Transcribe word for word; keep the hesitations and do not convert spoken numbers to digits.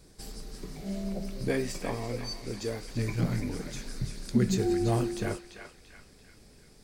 based on the Japanese language, which is not Japanese.